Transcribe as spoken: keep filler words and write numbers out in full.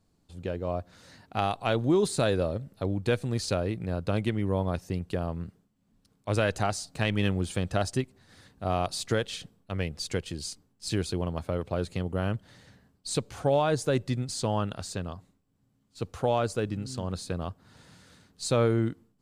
gay guy. Uh, I will say, though, I will definitely say, now don't get me wrong, I think um, Isaiah Tass came in and was fantastic. Uh, Stretch, I mean, Stretch is seriously one of my favourite players, Campbell Graham. Surprised they didn't sign a centre. Surprised they didn't mm. sign a centre. So